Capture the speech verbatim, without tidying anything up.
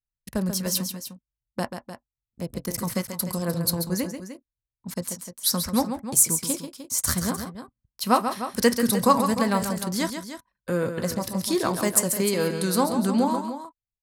J'ai pas de motivation. Bah, bah, bah, bah peut-être qu'en fait, ton corps il a besoin de se reposer. En fait, tout simplement. Et c'est ok. C'est très bien. Tu vois, peut-être que ton corps, en fait, là, il est en train de te dire euh, laisse-moi tranquille. En fait, ça fait euh, deux ans, deux mois